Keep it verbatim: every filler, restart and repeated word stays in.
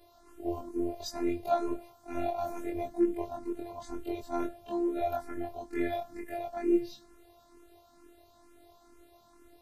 Luego está orientado a la regla Q, por tanto tenemos que actualizar toda la farmacopea de cada país.